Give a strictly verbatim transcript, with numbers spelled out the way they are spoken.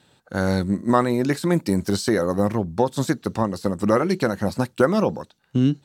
Eh, man är liksom inte intresserad av en robot som sitter på andra sidan, för då hade jag lika gärna kunnat snacka med en robot. Mm.